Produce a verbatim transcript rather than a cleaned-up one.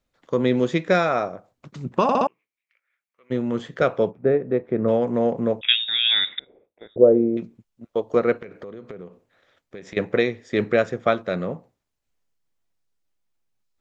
Con mi música pop, con mi música pop de, de que no, no, no tengo ahí un poco de repertorio, pero pues siempre, siempre hace falta, ¿no?